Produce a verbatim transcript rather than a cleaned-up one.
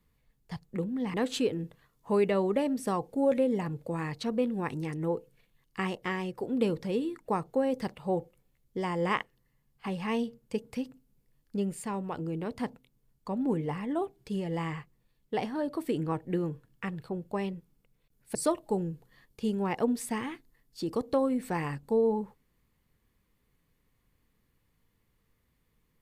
Thật đúng là nói chuyện hồi đầu đem giò cua lên làm quà cho bên ngoại nhà nội. Ai ai cũng đều thấy quà quê thật hột, là lạ, hay hay, thích thích. Nhưng sau mọi người nói thật, có mùi lá lốt thìa là, lại hơi có vị ngọt đường, ăn không quen. Rốt cùng thì ngoài ông xã, chỉ có tôi và cô